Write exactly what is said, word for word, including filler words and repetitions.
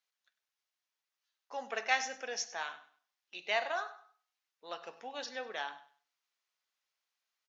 Compra casa per estar i terra, la que pugues llaurar.